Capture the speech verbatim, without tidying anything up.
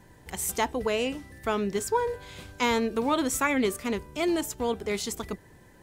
a step away from this one, and the world of the siren is kind of in this world, but there's just like a